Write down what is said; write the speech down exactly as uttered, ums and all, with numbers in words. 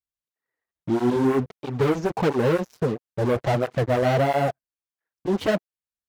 E, e desde o começo eu notava que a galera não tinha